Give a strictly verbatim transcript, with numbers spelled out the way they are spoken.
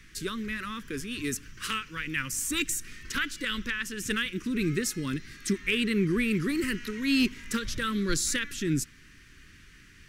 young man off because he is hot right now. Six touchdown passes tonight, including this one to Aiden Green. Green had three touchdown receptions.